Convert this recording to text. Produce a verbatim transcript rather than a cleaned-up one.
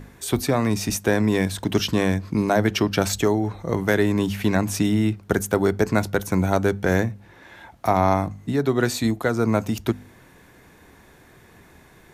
Sociálny systém je skutočne najväčšou časťou verejných financií, predstavuje pätnásť percent há dé pé a je dobre si ukázať na týchto